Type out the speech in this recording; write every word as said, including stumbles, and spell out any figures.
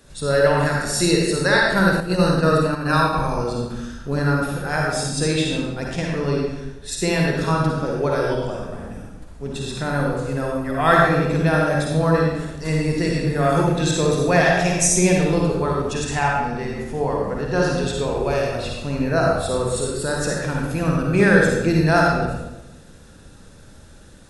so that I don't have to see it. So that kind of feeling does when I'm in alcoholism, when I'm, I have a sensation of I can't really stand to contemplate what I look like right now, which is kind of, you know, when you're arguing, you come down the next morning and you're thinking, you know, I hope it just goes away. I can't stand to look at what just happened the day before, but it doesn't just go away unless you clean it up. So it's, it's that's that kind of feeling. The mirror is getting up and